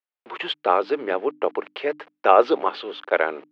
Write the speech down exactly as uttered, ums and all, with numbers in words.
بہٕ چھس تازٕ مٮ۪وٕ ٹۄبر کھٮ۪تھ تازٕ محسوس کران۔